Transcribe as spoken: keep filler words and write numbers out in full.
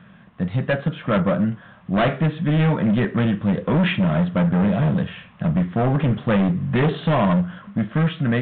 then hit that subscribe button, like this video, and get ready to play Ocean Eyes by Billie Eilish. Now before we can play this song, we first need to make